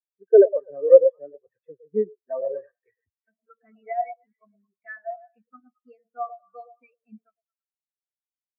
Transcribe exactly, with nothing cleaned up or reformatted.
Busca la Coordinadora Nacional de Protección Civil, Laura Velázquez. Las localidades incomunicadas, que son ciento doce en total.